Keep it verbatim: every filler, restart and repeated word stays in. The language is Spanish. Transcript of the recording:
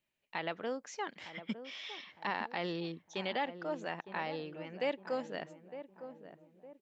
a la producción, a la producción, a la a, producción, al generar a, cosas, al, al vender cosas. Vender cosas.